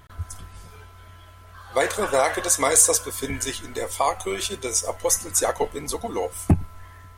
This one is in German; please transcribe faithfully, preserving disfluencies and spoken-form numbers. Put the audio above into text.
Weitere Werke des Meisters befinden sich in der Pfarrkirche des Apostels Jakob in Sokolov.